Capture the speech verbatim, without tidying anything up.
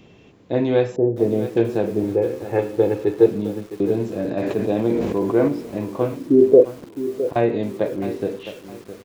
N U S Safe Generations have been be- have benefited needy students and academic programs and contributed high impact research.